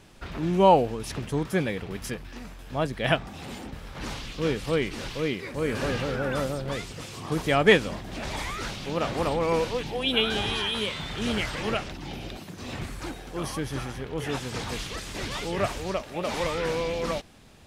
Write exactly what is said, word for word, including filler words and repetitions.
うわお、しかも超強いんだけどこいつ。マジかよ。ほいほいほいほいほいほいほいほいほいほい。こいつやべえぞ。ほらほらほら、おお、いいねいいねいいねいいね、ほら。おしよしよしよしよしよしよしよし。ほらほらほらほらほらほら。